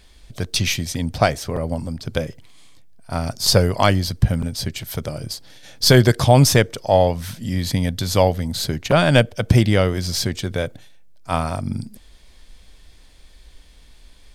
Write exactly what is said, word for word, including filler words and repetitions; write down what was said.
the tissues in place where I want them to be. Uh, so I use a permanent suture for those. So the concept of using a dissolving suture, and a, a P D O is a suture that um,